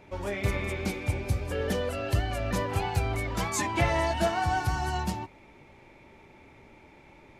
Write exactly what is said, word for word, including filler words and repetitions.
away.